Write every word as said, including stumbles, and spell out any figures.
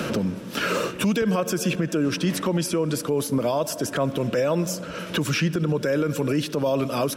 Zudem hat sie sich mit der Justizkommission des Grossen Rats des Kantons Berns zu verschiedenen Modellen von Richterwahlen ausgesprochen.